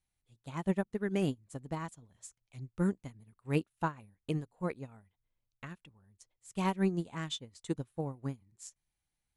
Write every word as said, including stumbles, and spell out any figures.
They gathered up the remains of the basilisk and burnt them in a great fire in the courtyard, afterwards scattering the ashes to the four winds.